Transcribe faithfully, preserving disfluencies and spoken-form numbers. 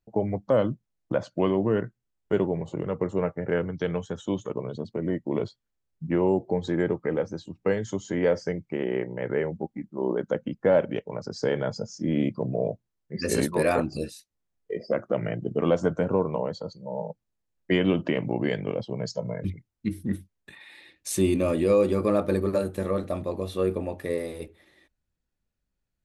como tal, las puedo ver, pero como soy una persona que realmente no se asusta con esas películas, yo considero que las de suspenso sí hacen que me dé un poquito de taquicardia con las escenas así como misteriosas. Desesperantes. Exactamente, pero las de terror no, esas no pierdo el tiempo viéndolas, honestamente. Sí, no, yo, yo con la película de terror tampoco soy como que